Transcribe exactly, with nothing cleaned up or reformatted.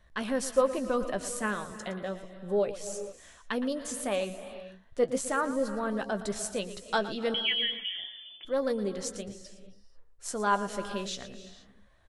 I have spoken both of sound and of voice. I mean to say that the sound was one of distinct, of even thrillingly distinct syllabification.